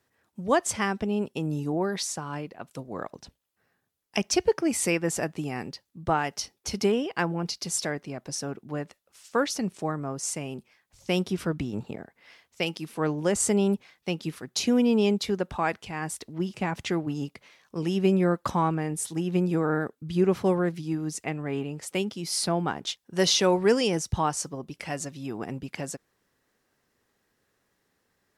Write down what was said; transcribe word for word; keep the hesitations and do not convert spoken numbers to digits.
What's happening in your side of the world? I typically say this at the end, but today I wanted to start the episode with first and foremost saying thank you for being here. Thank you for listening. Thank you for tuning into the podcast week after week, leaving your comments, leaving your beautiful reviews and ratings. Thank you so much. The show really is possible because of you and because of